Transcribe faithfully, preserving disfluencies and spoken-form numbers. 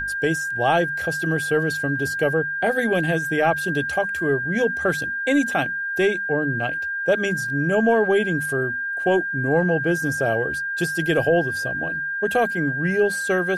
Space live customer service from Discover. Everyone has the option to talk to a real person anytime, day or night. That means no more waiting for, quote, normal business hours just to get a hold of someone. We're talking real service